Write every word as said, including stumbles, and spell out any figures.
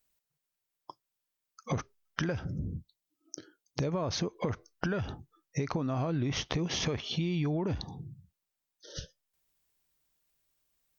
Ørtle. Det var så ørtle. Jeg kunne ha lyst til å søkke i jordet.